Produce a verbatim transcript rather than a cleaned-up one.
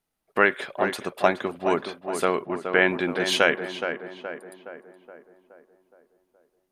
break onto the plank of wood so it would bend into shape.